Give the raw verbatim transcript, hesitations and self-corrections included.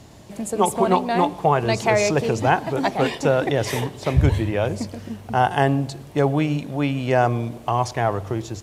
This not, morning, not, no? not quite no as, as slick as that, but, okay. but uh, yeah, some, some good videos. Uh, and you know, we, we um, ask our recruiters